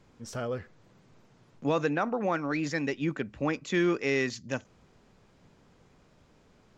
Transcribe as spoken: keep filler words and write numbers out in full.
Miz Tyler? Well, the number one reason that you could point to is the